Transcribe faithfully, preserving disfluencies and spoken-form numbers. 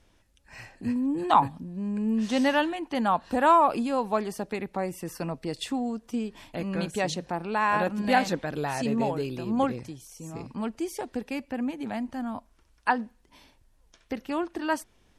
No, generalmente no, però io voglio sapere poi se sono piaciuti, ecco, mi sì. piace parlarne. Allora, ti piace parlare sì, dei, molto, dei libri? Moltissimo, sì. moltissimo perché per me diventano, al, perché oltre la